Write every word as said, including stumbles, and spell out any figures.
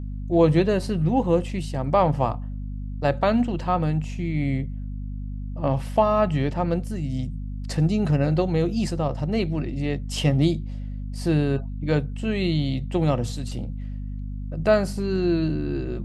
我觉得是如何去想办法来帮助他们去呃发掘他们自己曾经可能都没有意识到他内部的一些潜力，是一个最重要的事情。但是